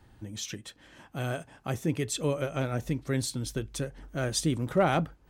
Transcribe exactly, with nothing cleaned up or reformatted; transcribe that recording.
Street. Uh, I think it's, or, uh, and I think, for instance, that uh, uh, Stephen Crabb